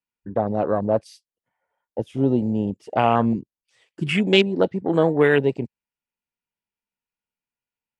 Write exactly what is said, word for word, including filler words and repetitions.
down that realm. That's that's really neat. Um, could you maybe let people know where they can